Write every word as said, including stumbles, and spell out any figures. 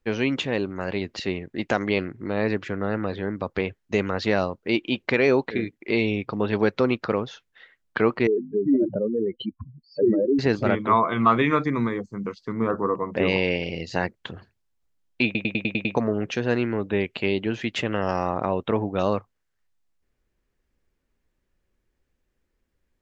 Yo soy hincha del Madrid, sí, y también me ha decepcionado demasiado Mbappé, demasiado. Y, y creo Sí, que eh, como se fue Toni Kroos, creo que sí, desbarataron el equipo. El sí, Madrid se sí, desbarató. no, el Madrid no tiene un medio centro, estoy muy de acuerdo contigo. Eh, exacto. Y, y como muchos ánimos de que ellos fichen a, a otro jugador.